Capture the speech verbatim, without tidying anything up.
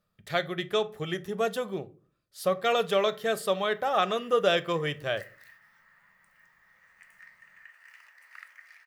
ପିଠାଗୁଡ଼ିକ ଫୁଲିଥିବା ଯୋଗୁଁ ସକାଳ ଜଳଖିଆ ସମୟଟା ଆନନ୍ଦଦାୟକ ହୋଇଥାଏ।